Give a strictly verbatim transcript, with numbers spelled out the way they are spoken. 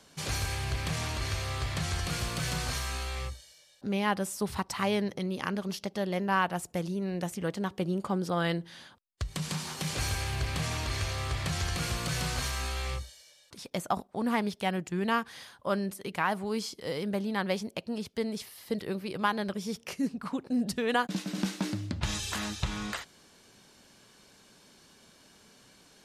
Mehr das so verteilen in die anderen Städte, Länder, dass Berlin, dass die Leute nach Berlin kommen sollen. Ich esse auch unheimlich gerne Döner und egal wo ich in Berlin, an welchen Ecken ich bin, ich finde irgendwie immer einen richtig guten Döner.